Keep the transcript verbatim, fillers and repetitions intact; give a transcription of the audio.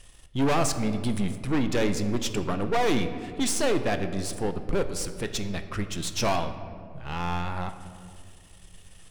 You ask me to give you three days in which to run away. You say that it is for the purpose of fetching that creature's child. Ah.